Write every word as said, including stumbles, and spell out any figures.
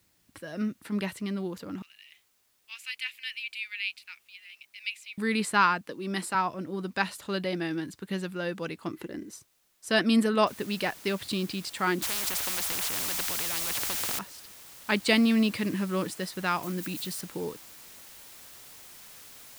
them from getting in the water on holiday. Whilst I definitely do relate to that feeling, it makes me really sad that we miss out on all the best holiday moments because of low body confidence. So it means a lot that we get the opportunity to try and change this conversation with the Body Language podcast. I genuinely couldn't have launched this without On the Beach's support.